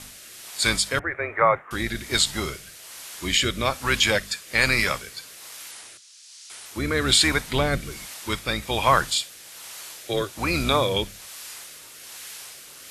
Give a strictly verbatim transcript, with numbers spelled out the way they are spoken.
Since everything God created is good, we should not reject any of it. We may receive it gladly, with thankful hearts, for we know